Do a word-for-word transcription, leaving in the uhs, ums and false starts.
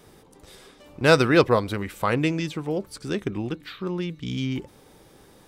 Now the real problem is going to be finding these revolts, because they could literally be